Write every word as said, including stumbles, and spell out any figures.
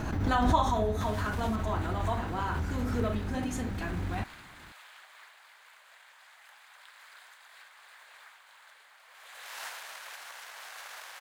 เราพอเขาเขาทักเรามาก่อนแล้วเราก็แบบว่าคือคือเรามีเพื่อนที่สนิทกันถูกไหม